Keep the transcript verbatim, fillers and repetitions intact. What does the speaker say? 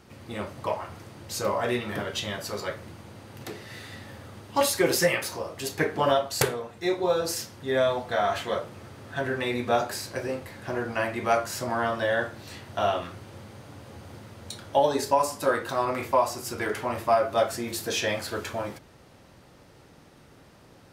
you know, gone. So I didn't even have a chance. So I was like, I'll just go to Sam's Club. Just pick one up. So it was, you know, gosh, what, one hundred eighty bucks, I think, one hundred ninety bucks, somewhere around there. Um, all these faucets are economy faucets, so they're twenty-five bucks each. The shanks were twenty.